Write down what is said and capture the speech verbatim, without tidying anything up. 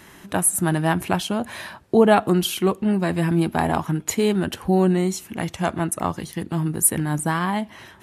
das ist meine Wärmflasche, oder uns schlucken, weil wir haben hier beide auch einen Tee mit Honig, vielleicht hört man es auch, ich rede noch ein bisschen nasal,